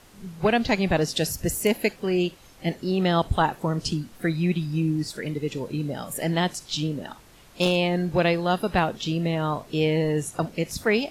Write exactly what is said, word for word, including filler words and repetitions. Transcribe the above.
what I'm talking about is just specifically an email platform to, for you to use for individual emails, and that's Gmail. And what I love about Gmail is um, it's free.